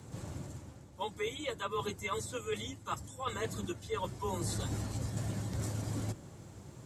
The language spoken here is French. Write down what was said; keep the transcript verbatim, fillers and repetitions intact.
Pompéi a d'abord été ensevelie par trois mètres de pierres ponces.